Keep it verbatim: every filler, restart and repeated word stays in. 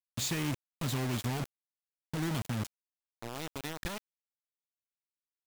See, as always, Rob. How are you, my friend?